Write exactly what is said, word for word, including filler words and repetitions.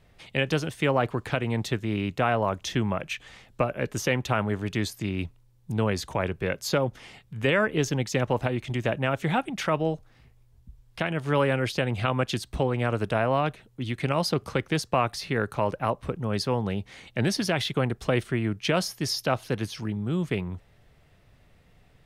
And it doesn't feel like we're cutting into the dialogue too much. But at the same time, we've reduced the noise quite a bit. So there is an example of how you can do that. Now, if you're having trouble kind of really understanding how much it's pulling out of the dialogue, you can also click this box here called Output Noise Only. And this is actually going to play for you just the stuff that it's removing